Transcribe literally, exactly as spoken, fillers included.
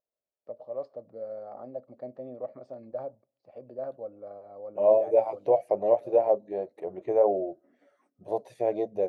طب خلاص، طب آه، عندك مكان تاني نروح مثلا دهب؟ تحب دهب ولا ولا بعيد اه، عليك دهب ولا؟ تحفة. أنا روحت دهب ج- قبل كده وانبسطت فيها جدا.